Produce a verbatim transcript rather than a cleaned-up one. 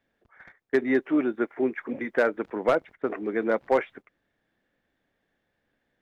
candidaturas a fundos comunitários aprovados, portanto uma grande aposta